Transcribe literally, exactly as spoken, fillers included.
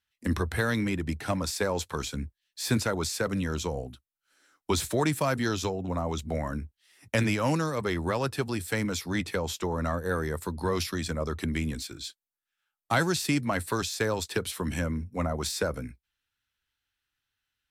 in preparing me to become a salesperson since I was seven years old, was forty-five years old when I was born, and the owner of a relatively famous retail store in our area for groceries and other conveniences. I received my first sales tips from him when I was seven.